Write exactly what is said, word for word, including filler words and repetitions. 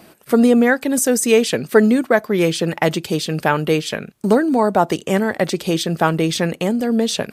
From the American Association for Nude Recreation Education Foundation. Learn more about the Anner Education Foundation and their mission